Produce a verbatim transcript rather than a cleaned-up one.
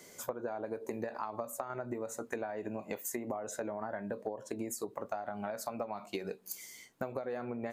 Transfer ജാലകത്തിന്റെ അവസാന ദിവസത്തിലായിരുന്നു F C Barcelona രണ്ട് Portuguese super താരങ്ങളെ സ്വന്തമാക്കിയത്. നമുക്കറിയാം, മുന്നേ